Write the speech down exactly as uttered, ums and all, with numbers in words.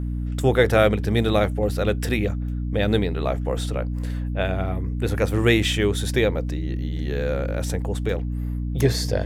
två karaktärer med lite mindre life bars, eller tre med ännu mindre life bars. Sådär. Uh, det som kallas för ratio-systemet i, i uh, S N K-spel. Just det.